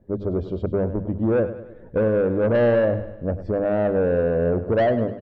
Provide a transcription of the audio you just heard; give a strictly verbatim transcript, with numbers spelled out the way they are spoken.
invece adesso sappiamo tutti chi è, eh, l'eroe nazionale ucraino.